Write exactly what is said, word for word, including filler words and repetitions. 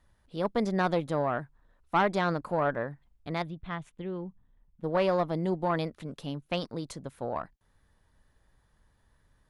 He opened another door, far down the corridor, and as he passed through, the wail of a newborn infant came faintly to the fore.